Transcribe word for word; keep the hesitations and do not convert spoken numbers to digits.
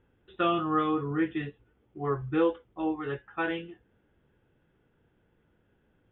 Stone road ridges were built over the cutting